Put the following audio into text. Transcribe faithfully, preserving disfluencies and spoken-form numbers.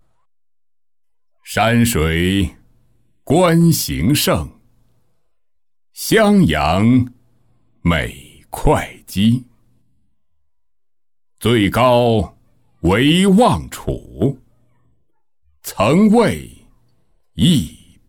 山水观形胜，襄阳美会稽。最高为望楚，曾谓一